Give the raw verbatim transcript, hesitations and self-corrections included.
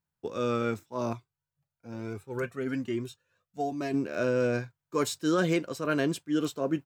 øh, fra, øh, fra Red Raven Games, hvor man øh, går et sted hen, og så er der en anden spiller, der står op i et